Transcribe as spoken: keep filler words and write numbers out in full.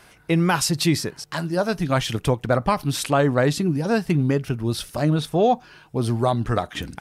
in Massachusetts. And the other thing I should have talked about, apart from sleigh racing, the other thing Medford was famous for was rum production.